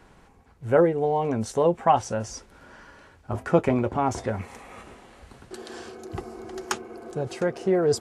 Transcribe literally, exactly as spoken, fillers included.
very long and slow process of cooking the pasta. The trick here is